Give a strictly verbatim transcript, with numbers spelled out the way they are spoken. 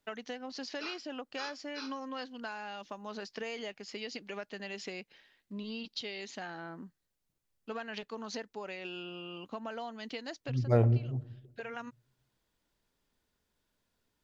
Ahorita, digamos, es feliz en lo que hace, no, no es una famosa estrella, qué sé yo, siempre va a tener ese niche, esa, lo van a reconocer por el Home Alone, ¿me entiendes? Pero está tranquilo. Bueno, Pero la